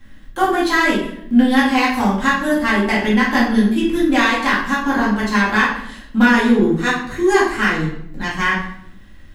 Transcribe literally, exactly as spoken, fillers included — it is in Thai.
ก็ไม่ใช่เนื้อแท้ของพรรคเพื่อไทยแต่เป็นนักการเมืองที่เพิ่งย้ายจากพรรคพลังประชารัฐมาอยู่พรรคเพื่อไทยนะคะ